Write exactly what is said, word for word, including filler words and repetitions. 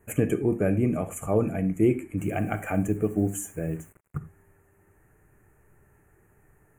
öffnete Oberlin auch Frauen einen Weg in die anerkannte Berufswelt.